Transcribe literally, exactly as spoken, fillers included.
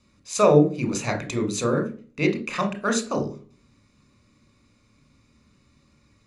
So, he was happy to observe, did Count Ursel.